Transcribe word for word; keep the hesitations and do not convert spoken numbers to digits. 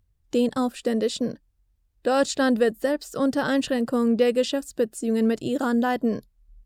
Den Aufständischen. Deutschland wird selbst unter Einschränkungen der Geschäftsbeziehungen mit Iran leiden.